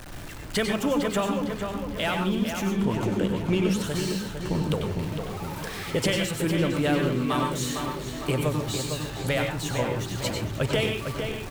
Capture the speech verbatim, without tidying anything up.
Temperaturen på toppen er minus tyve på en god dag, minus tres på en dårlig. Jeg taler selvfølgelig om bjerget Mount Everest, verdens højeste ting. Og i dag